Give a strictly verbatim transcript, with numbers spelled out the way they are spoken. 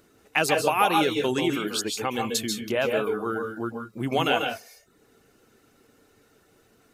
as a body of believers that come in together, we're, we're, we want to